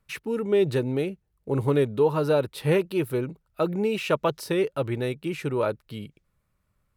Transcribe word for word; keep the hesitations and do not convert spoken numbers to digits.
जशपुर में जन्मे, उन्होंने दो हजार छः की फ़िल्म अग्नि शपथ से अभिनय की शुरुआत की।